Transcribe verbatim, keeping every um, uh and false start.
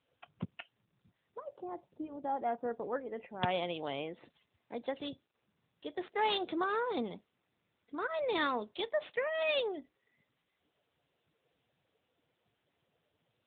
My cats pee without effort, but we're going to try anyways. Right, Jesse? Get the string, come on! Come on now, get the string!